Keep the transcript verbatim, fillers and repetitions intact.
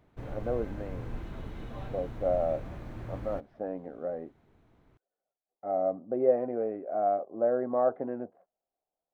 I know his name, but uh, I'm not saying it right. Um, but yeah, anyway, uh, Larry Markkinen,